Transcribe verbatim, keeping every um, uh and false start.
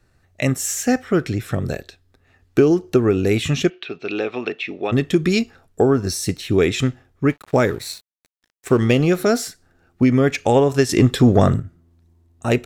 And separately from that, build the relationship to the level that you want it to be or the situation requires. For many of us, we merge all of this into one. I